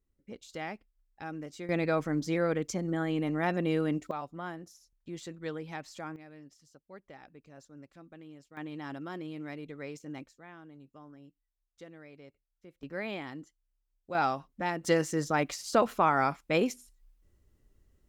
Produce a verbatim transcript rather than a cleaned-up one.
pitch deck, um, that you're going to go from zero to ten million in revenue in twelve months, you should really have strong evidence to support that, because when the company is running out of money and ready to raise the next round and you've only generated fifty grand, well, that just is like so far off base